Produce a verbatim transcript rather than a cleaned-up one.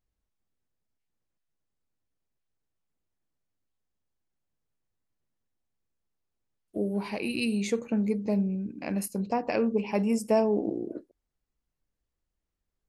وحقيقي شكرا جدا. أنا استمتعت قوي بالحديث ده و...